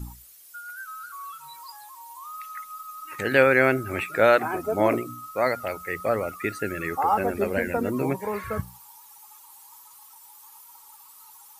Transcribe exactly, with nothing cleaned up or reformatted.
Hello everyone, नमस्कार, good morning. स्वागत है आपका एक और बार फिर से मेरे यूट्यूब चैनल नवराइडर नंदू में।